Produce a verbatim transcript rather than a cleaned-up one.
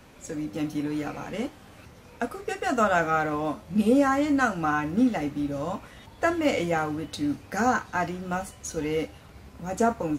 ဆိုပြီးပြန်ပြေးလို့ရပါတယ်အခုပြပြတော့တာကတော့နေရာရဲ့နောက်မှာနှိလိုက်ပြီးတော့တတ်မဲ့အရာဝတ္ထုကအာဒီမတ်ဆိုတဲ့ဝါကြပုံ